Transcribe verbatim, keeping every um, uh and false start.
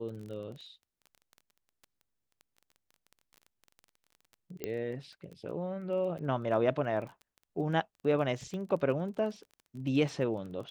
segundos. diez, quince segundos. No, mira, voy a poner una, voy a poner cinco preguntas, diez segundos.